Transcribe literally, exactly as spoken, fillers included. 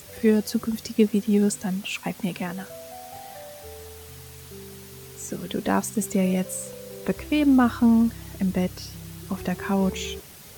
für zukünftige Videos, dann schreib mir gerne. So, du darfst es dir jetzt bequem machen, im Bett, auf der Couch,